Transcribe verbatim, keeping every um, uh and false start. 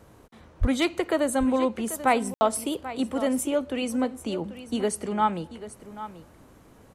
Projecte que desenvolupi espais d'oci i potencie el turisme actiu i gastronòmic.